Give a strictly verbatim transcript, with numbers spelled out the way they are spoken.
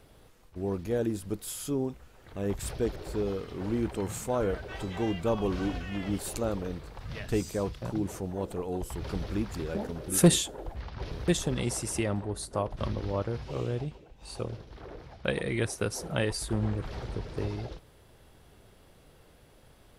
war galleys, but soon I expect uh, Riot or Fire to go double with, with Slam and yes. take out Cool from water also completely. Like completely. Fish, Fish and A C C M both stopped on the water already, so I, I guess that's. I assume that, that they